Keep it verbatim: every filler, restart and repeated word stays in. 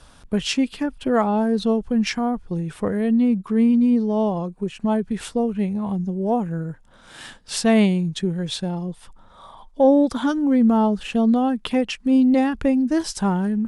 but she kept her eyes open sharply for any greeny log which might be floating on the water, saying to herself, "Old Hungry Mouth shall not catch me napping this time."